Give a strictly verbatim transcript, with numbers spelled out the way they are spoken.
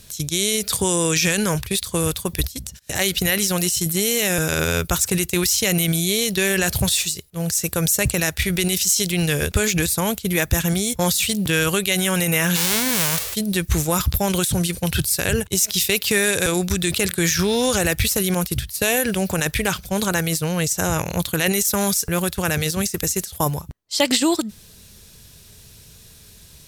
fatiguée, trop jeune, en plus trop trop petite. À Épinal, ils ont décidé, euh, parce qu'elle était aussi anémiée, de la transfuser. Donc c'est comme ça qu'elle a pu bénéficier d'une poche de sang qui lui a permis ensuite de regagner en énergie, ensuite de pouvoir prendre son biberon toute seule. Et ce qui fait que euh, au bout de quelques jours, elle a pu s'alimenter toute seule. Donc on a pu la reprendre à la maison. Et ça, entre la naissance, le retour à la maison, il s'est passé trois mois. Chaque jour,